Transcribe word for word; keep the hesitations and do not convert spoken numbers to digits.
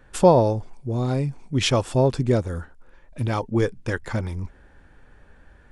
Fall, why, we shall fall together, and outwit their cunning.